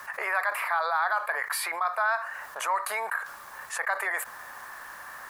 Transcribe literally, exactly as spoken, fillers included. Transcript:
Είδα κάτι χαλάρα, τρεξίματα, τζόκινγκ, σε κάτι ρυθμό.